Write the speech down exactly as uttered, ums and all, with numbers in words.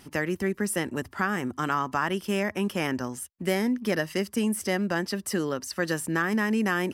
thirty-three percent with Prime on all body care and candles. Then get a fifteen-stem bunch of tulips for just nine ninety-nine